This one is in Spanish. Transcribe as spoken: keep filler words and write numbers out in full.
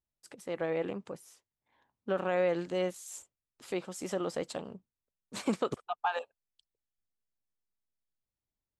que se rebelen, pues los rebeldes fijos sí se los echan en la pared.